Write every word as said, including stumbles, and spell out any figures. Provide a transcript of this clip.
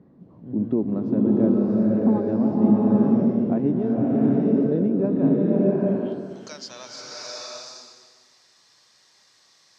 untuk melaksanakan kerja bakti. Akhirnya benda ni gagal. Bukan salah